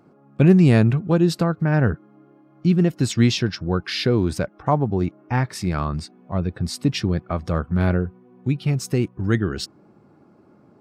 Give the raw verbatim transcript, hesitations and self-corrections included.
But in the end, what is dark matter? Even if this research work shows that probably axions are the constituent of dark matter, we can't state rigorously